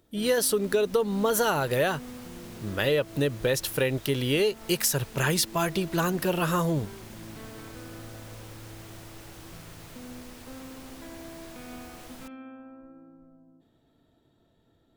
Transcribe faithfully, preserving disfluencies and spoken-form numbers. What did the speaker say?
यह सुनकर तो मज़ा आ गया। मैं अपने बेस्ट फ्रेंड के लिए एक सरप्राइज पार्टी प्लान कर रहा हूँ।